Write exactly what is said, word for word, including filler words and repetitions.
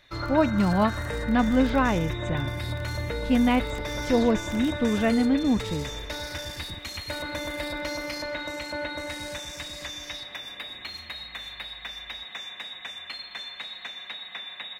Поднього наближається. Кінець цього світу вже неминучий.